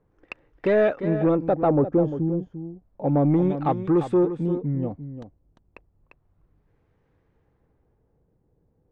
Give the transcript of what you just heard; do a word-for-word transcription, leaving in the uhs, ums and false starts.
Ke ngguan tata mocuan su omami abloso ni nyo.